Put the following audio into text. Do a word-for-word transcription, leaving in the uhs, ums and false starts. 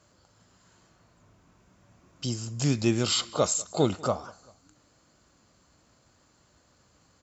пизды до вершка сколько